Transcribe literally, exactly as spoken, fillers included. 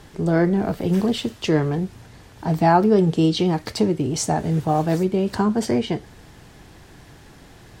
learner of English and German, I value engaging activities that involve everyday conversation.